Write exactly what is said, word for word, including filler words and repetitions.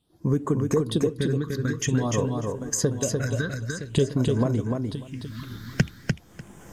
We could we get could to get the pyramids by tomorrow, tomorrow. Said the other, taking the money. money.